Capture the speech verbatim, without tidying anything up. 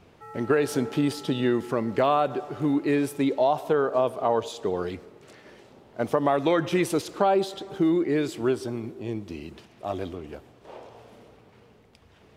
And grace and peace to you from God, who is the author of our story, and from our Lord Jesus Christ, who is risen indeed. Alleluia.